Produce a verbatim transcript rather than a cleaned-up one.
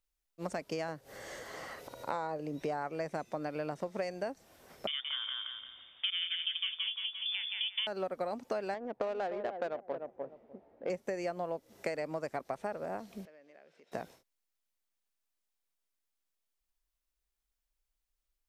Vamos aquí a, a limpiarles, a ponerle las ofrendas. Lo recordamos todo el año, toda la vida, pero pues, este día no lo queremos dejar pasar, ¿verdad? De venir a visitar.